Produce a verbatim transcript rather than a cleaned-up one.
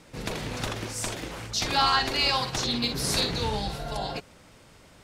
Tu as anéanti mes pseudo-enfants.